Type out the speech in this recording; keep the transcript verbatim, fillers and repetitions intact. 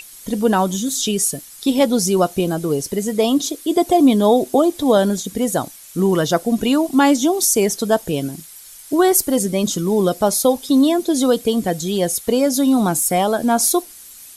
Tribunal de Justiça, que reduziu a pena do ex-presidente e determinou oito anos de prisão. Lula já cumpriu mais de um sexto da pena. O ex-presidente Lula passou quinhentos e oitenta dias preso em uma cela na Suprema